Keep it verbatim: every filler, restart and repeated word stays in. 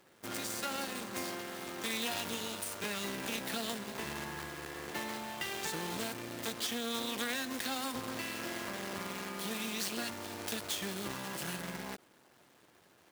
The adults they'll become. So let the children come. Please let the children